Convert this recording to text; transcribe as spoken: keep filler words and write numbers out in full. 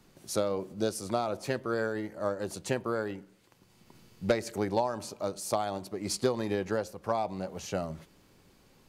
So this is not a temporary, or it's a temporary, basically alarm uh, silence, but you still need to address the problem that was shown.